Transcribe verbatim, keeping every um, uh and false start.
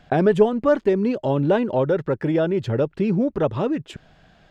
Amazon પર તેમની online order પ્રક્રિયાની ઝડપથી હું પ્રભાવિત છું.